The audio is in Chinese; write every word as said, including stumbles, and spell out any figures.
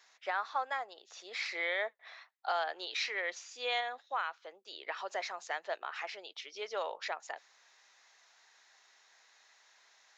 然后那你其实呃你是先画粉底然后再上散粉吗？还是你直接就上散粉？